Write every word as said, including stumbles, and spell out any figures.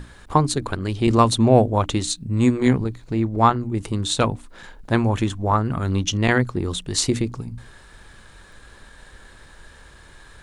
Consequently, he loves more what is numerically one with himself than what is one only generically or specifically.